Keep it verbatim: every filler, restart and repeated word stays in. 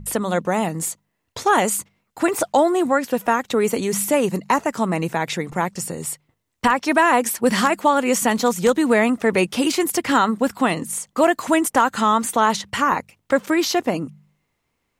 similar brands. Plus, Quince only works with factories that use safe and ethical manufacturing practices. Pack your bags with high-quality essentials you'll be wearing for vacations to come with Quince. Go to quince.com slash pack for free shipping.